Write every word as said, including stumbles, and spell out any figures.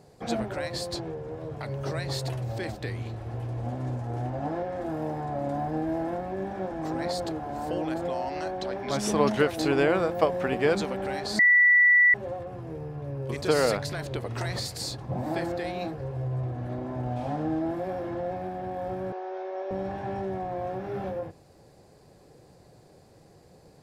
Of a crest and crest fifty. Crest four left long. Nice little drift through there. That felt pretty good. Of a crest. Into six left of a crests fifty.